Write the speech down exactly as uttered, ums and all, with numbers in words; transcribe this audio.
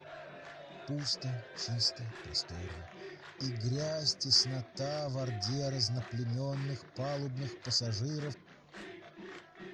Пусто, чисто, просторно. И грязь, теснота в орде разноплеменных палубных пассажиров